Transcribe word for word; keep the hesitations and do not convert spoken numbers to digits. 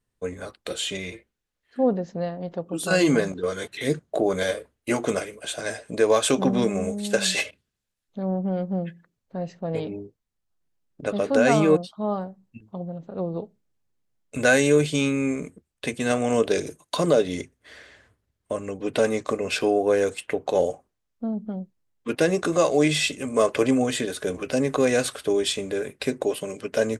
になったし、そうですね。見たことあり食材ます。面ではね、結構ね、良くなりましたね。で、和うー食ブームも来たん。し。うん、うん、うん。確かに。うん。だえ、から代用、普段、はい。あ、ごめんなさい。どうぞ。代用品的なもので、かなり、あの、豚肉の生姜焼きとか、うん、うん。豚肉が美味しい、まあ鶏も美味しいですけど、豚肉が安くて美味しいんで、結構その豚肉